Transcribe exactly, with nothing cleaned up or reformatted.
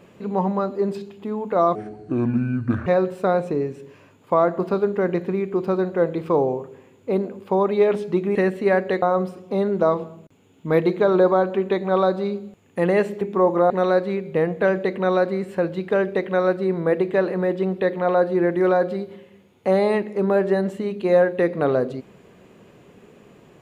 Mohammed Institute of Health Sciences for twenty twenty-three to twenty twenty-four in four years degree exams in the medical laboratory technology, N S T program technology, dental technology, surgical technology, medical imaging technology, radiology and emergency care technology.